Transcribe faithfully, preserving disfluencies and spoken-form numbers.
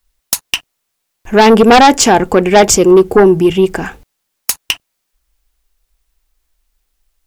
Rangi marachar kod rateng' ni kuom birika.